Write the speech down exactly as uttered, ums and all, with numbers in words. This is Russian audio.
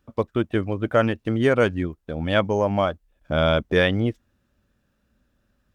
по сути, в музыкальной семье родился. У меня была мать, э, пианист.